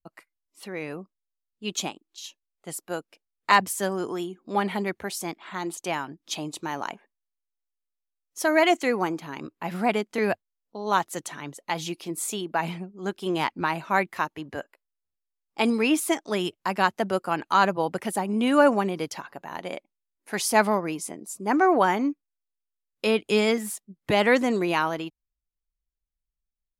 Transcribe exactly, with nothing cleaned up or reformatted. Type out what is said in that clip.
through, you change. This book absolutely one hundred percent hands down changed my life. So I read it through one time. I've read it through lots of times, as you can see by looking at my hard copy book. And recently I got the book on Audible because I knew I wanted to talk about it for several reasons. Number one, it is better than reality.